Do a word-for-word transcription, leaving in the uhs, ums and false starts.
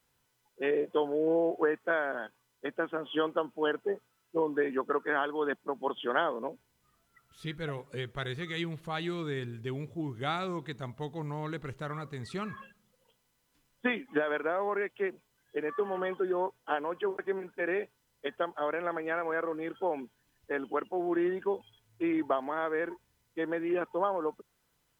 eh, tomó esta, esta sanción tan fuerte, donde yo creo que es algo desproporcionado, ¿no? Sí, pero eh, parece que hay un fallo del, de un juzgado que tampoco no le prestaron atención. Sí, la verdad, Jorge, es que en estos momentos yo, anoche fue que me enteré, esta, ahora en la mañana me voy a reunir con el cuerpo jurídico y vamos a ver qué medidas tomamos. Lo